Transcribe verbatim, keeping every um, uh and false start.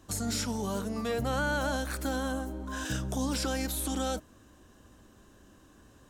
Шуағыңмен ақта қол жайып сұрады